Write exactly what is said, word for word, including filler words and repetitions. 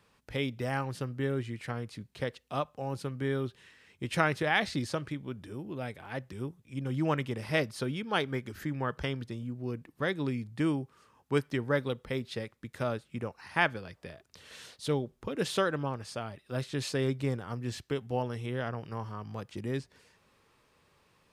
pay down some bills. You're trying to catch up on some bills. You're trying to actually, some people do, like I do, you know, you want to get ahead. So you might make a few more payments than you would regularly do with your regular paycheck because you don't have it like that. So put a certain amount aside. Let's just say, again, I'm just spitballing here. I don't know how much it is.